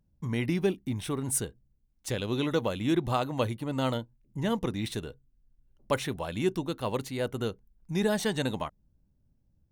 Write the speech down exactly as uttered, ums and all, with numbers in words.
മെഡിവെൽ insurance ചെലവുകളുടെ വലിയൊരു ഭാഗം വഹിക്കുമെന്നാണ് ഞാൻ പ്രതീക്ഷിച്ചത്, പക്ഷേ വലിയ തുക കവർ ചെയ്യാത്തത് നിരാശാജനകമാണ്.